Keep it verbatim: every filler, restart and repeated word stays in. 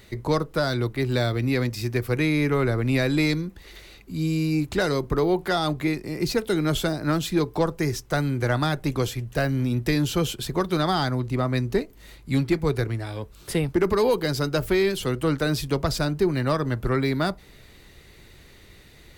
corta lo que es la avenida veintisiete de febrero, la avenida Lem, y claro, provoca, aunque es cierto que no, no han sido cortes tan dramáticos y tan intensos, se corta una mano últimamente y un tiempo determinado. Sí. Pero provoca en Santa Fe, sobre todo el tránsito pasante, un enorme problema.